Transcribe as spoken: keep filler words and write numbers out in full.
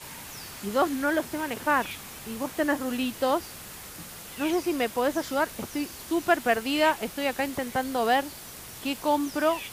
Y dos, no lo sé manejar. Y vos tenés rulitos. No sé si me podés ayudar. Estoy súper perdida. Estoy acá intentando ver qué compro